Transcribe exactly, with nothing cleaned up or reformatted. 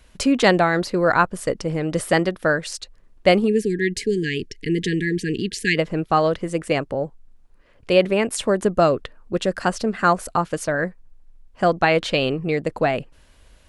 Two gendarmes who were opposite to him descended first. Then he was ordered to alight, and the gendarmes on each side of him followed his example. They advanced towards a boat, which a custom house officer held by a chain near the quay.